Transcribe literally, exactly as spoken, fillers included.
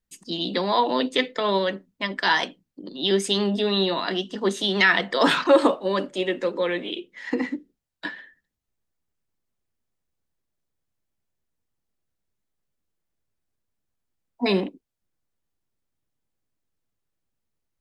スキリドもちょっと、なんか、優先順位を上げてほしいなと思っているところで。はい。